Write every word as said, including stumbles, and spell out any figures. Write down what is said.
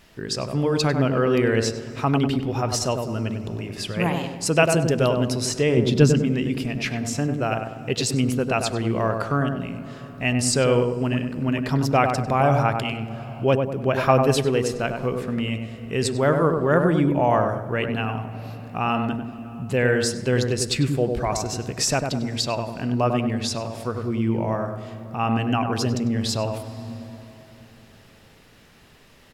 for yourself. And what we were talking about earlier is how many people have self-limiting beliefs, right? right? So that's a developmental stage. It doesn't mean that you can't transcend that. It just means that that's where you are currently. And so when it when it comes back to biohacking, what what how this relates to that quote for me is wherever wherever you are right now, um, there's there's this twofold process of accepting yourself and loving yourself for who you are, um, and not resenting yourself